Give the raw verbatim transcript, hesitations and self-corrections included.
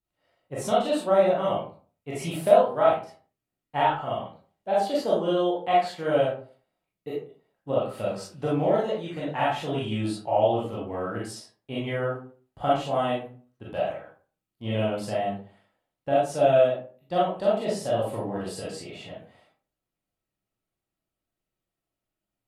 It's not just right at home. It's he felt right at home. That's just a little extra. It, look, folks, the more that you can actually use all of the words in your punchline, the better. You know what I'm saying? That's uh, don't don't just settle for word association.